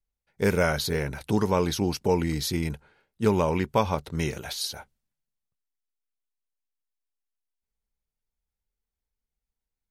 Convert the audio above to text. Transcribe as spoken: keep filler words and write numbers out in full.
erääseen turvallisuuspoliisiin, jolla oli pahat mielessä.